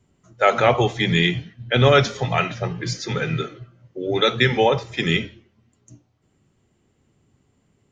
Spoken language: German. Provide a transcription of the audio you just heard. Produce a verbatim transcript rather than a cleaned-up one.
Da capo fine erneut vom Anfang bis zum Ende oder dem Wort "fine"?